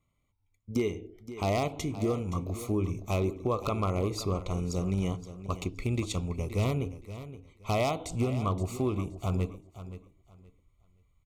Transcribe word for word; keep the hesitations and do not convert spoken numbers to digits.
Je, hayati John Magufuli alikuwa kama rais wa Tanzania kwa kipindi cha muda gani? Hayati John Magufuli ame